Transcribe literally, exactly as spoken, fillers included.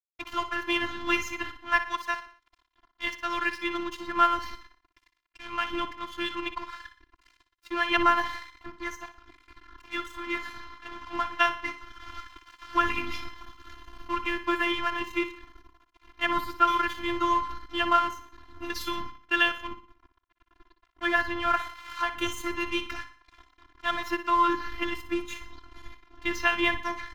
López, mira, les voy a decir una cosa. He estado recibiendo muchas llamadas. Me imagino que no soy el único. Si una llamada empieza, yo soy el, el comandante. Cuélguenme, porque después de ahí van a decir: hemos estado recibiendo llamadas de su teléfono. Oiga, señora, ¿a qué se dedica? Llámese todo el, el speech que se avientan